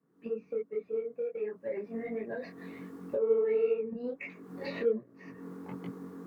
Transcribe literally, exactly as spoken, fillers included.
vicepresidente de operaciones de los Phoenix Suns.